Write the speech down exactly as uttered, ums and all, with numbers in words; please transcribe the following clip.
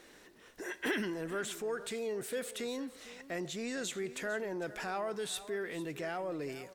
In verse fourteen and fifteen, and Jesus returned in the power of the Spirit into Galilee,